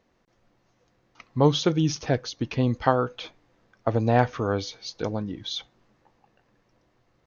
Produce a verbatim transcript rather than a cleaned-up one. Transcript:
Most of these texts became part of anaphoras still in use.